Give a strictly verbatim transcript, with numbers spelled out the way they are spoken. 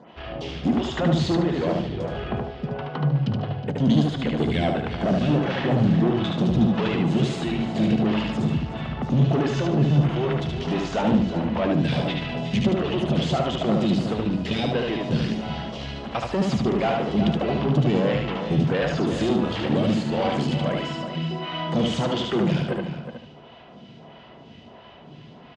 Buscar o seu melhor. É por isso que a Brigada trabalha para que o amor acompanhe você em cada coleção. Uma coleção de conforto, design com qualidade, de produtos calçados com atenção em cada detalhe. Acesse brigada ponto com ponto b r e peça o seu nas melhores lojas do país. Calçados Brigada.